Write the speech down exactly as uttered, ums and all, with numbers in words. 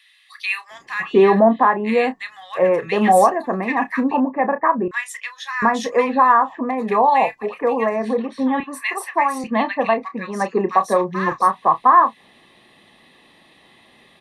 Porque eu montaria, Porque eu montaria é, demora, é, também, demora assim também, assim como quebra-cabeça. Mas eu já Mas acho, eu já acho melhor, porque o Lego ele tem as instruções, né? Você vai seguindo aquele papelzinho passo a passo.